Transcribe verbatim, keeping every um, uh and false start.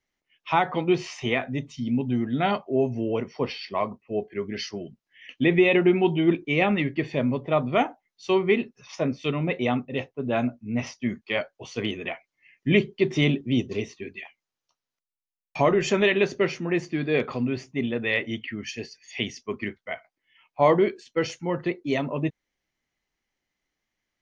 Her kan du se de ti modulene og vår forslag på progresjon. Leverer du modul én i uke femogtredve, så vil sensor nummer én rette den neste uke, og så videre. Lykke til videre i studiet. Har du generelle spørsmål i studiet, kan du stille det i kursets Facebook-gruppe. Har du spørsmål til en av de